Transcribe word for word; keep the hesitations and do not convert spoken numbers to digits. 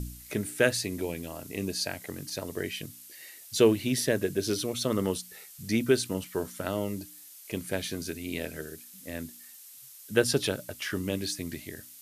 confessing going on in the sacrament celebration. So he said that this is some of the most deepest, most profound confessions that he had heard. And that's such a, a tremendous thing to hear.